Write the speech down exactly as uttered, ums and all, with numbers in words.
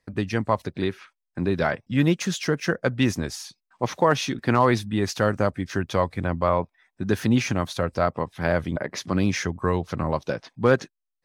they jump off the cliff and they die. You need to structure a business. Of course, you can always be a startup if you're talking about the definition of startup, of having exponential growth and all of that. But